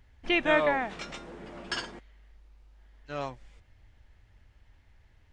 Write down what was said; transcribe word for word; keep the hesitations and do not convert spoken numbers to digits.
Cheeseburger! No. no.